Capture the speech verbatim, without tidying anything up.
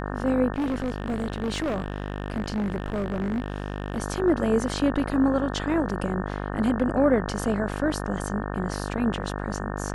Very beautiful weather, to be sure," continued the poor woman, as timidly as if she had become a little child again, and had been ordered to say her first lesson in a stranger's presence.